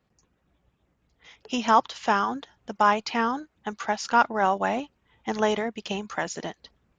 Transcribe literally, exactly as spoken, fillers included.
He helped found the Bytown and Prescott Railway and later became president.